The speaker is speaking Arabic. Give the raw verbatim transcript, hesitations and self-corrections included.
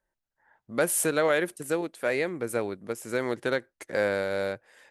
بس لو عرفت ازود في ايام بزود، بس زي ما قلت لك آه